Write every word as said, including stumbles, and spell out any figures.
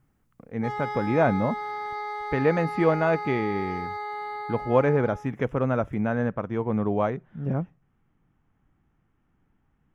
en esta actualidad, ¿no? Pelé menciona que los jugadores de Brasil que fueron a la final en el partido con Uruguay, ¿ya?